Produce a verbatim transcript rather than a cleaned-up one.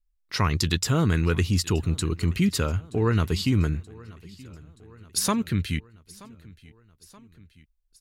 trying to determine whether he's talking to a computer or another human. Some compute